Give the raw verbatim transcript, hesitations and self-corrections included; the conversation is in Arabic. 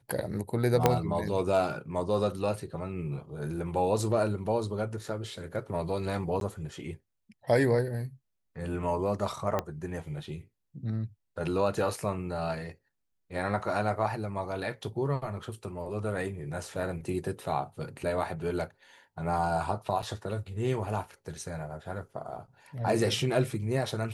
كان كل ده مع باظ الموضوع مننا. ده الموضوع ده دلوقتي كمان اللي مبوظه بقى، اللي مبوظ بجد بسبب الشركات، موضوع ان هي مبوظه في الناشئين. ايوه ايوه ايوه. الموضوع ده خرب الدنيا في الناشئين. مم. دلوقتي اصلا آه، يعني انا ك- انا كواحد لما لعبت كوره انا شفت الموضوع ده بعيني. الناس فعلا تيجي تدفع، تلاقي واحد بيقول لك انا هدفع عشرة آلاف جنيه وهلعب في الترسانه، انا مش عارف آه، عايز ايوه عشرين ألف جنيه عشان